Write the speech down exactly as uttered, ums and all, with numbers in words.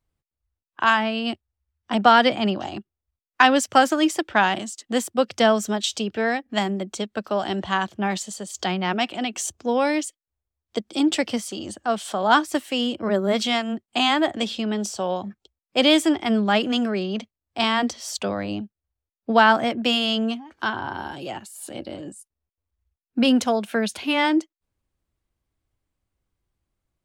I I bought it anyway. I was pleasantly surprised. This book delves much deeper than the typical empath-narcissist dynamic and explores the intricacies of philosophy, religion, and the human soul. It is an enlightening read and story, while it being, uh, yes, it is, being told firsthand.